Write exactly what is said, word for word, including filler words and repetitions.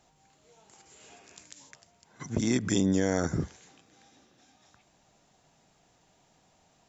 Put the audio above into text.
в ебеня